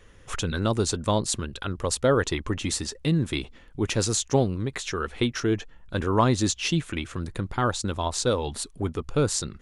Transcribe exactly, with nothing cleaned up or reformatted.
Often another's advancement and prosperity produces envy, which has a strong mixture of hatred and arises chiefly from the comparison of ourselves with the person.